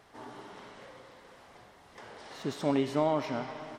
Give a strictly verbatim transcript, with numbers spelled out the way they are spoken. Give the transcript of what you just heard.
Ce sont les anges